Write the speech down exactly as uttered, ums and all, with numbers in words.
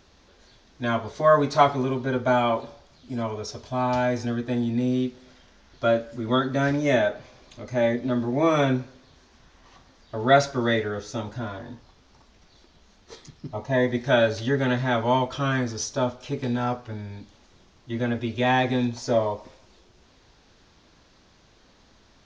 Now, before we talk a little bit about, you know, the supplies and everything you need, but we weren't done yet. Okay, number one, a respirator of some kind. Okay, because you're gonna have all kinds of stuff kicking up and you're gonna be gagging, so